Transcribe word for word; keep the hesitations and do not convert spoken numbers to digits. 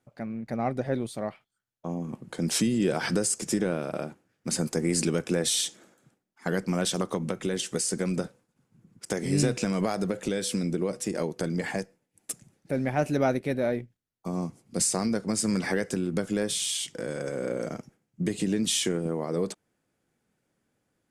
كان كان عرض حلو صراحة. اه كان في احداث كتيرة، مثلا تجهيز لباكلاش، حاجات ملهاش علاقة بباكلاش بس جامدة، امم تجهيزات لما بعد باكلاش من دلوقتي او تلميحات. التلميحات اللي بعد كده، ايوه. اه بس عندك مثلا من الحاجات الباكلاش، آه بيكي لينش وعداوتها.